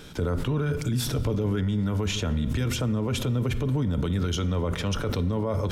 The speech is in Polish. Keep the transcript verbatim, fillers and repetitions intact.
Literatury listopadowymi nowościami. Pierwsza nowość to nowość podwójna, bo nie dość, że nowa książka, to nowa